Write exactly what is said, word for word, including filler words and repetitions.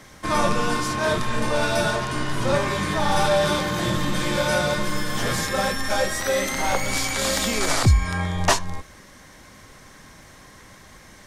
Colors everywhere, floating high up in the air, just like kites they have a string. Yeah.